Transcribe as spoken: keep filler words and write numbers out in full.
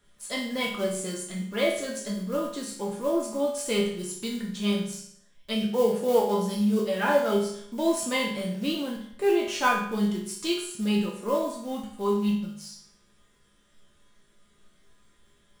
and necklaces and bracelets and brooches of rose gold set with pink gems. And all four of the new arrivals, both men and women, carried sharp-pointed sticks made of rosewood for weapons.